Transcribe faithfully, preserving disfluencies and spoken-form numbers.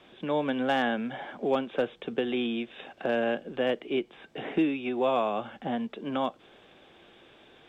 Norman Lamb wants us to believe uh, that it's who you are and not